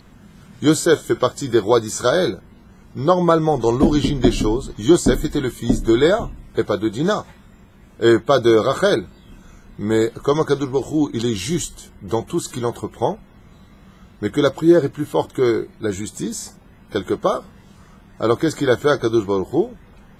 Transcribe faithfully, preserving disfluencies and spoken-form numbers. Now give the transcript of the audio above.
Yosef fait partie des rois d'Israël. Normalement, dans l'origine des choses, Yosef était le fils de Léa, et pas de Dina, et pas de Rachel. Mais comme Akadosh Baruch Hu, il est juste dans tout ce qu'il entreprend, mais que la prière est plus forte que la justice, quelque part, alors qu'est-ce qu'il a fait Akadosh Baruch Hu?